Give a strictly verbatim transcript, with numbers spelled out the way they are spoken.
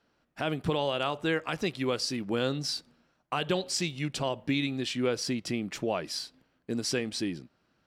having put all that out there, I think U S C wins. I don't see Utah beating this U S C team twice in the same season.